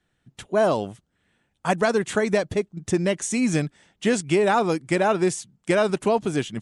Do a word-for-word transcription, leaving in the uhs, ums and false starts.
twelve, I'd rather trade that pick to next season. Just get out of the get out of this get out of the twelve position.